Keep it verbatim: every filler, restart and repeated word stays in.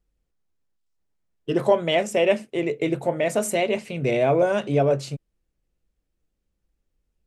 Ele começa a série, ele, ele começa a série afim dela e ela tinha